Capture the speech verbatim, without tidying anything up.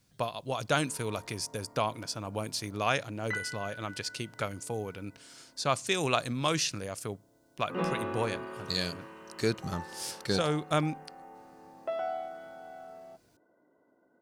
But what I don't feel like is there's darkness and I won't see light. I know there's light and I just keep going forward. And so I feel like emotionally, I feel like pretty buoyant. Yeah, moment. Good, man. Good. So, um,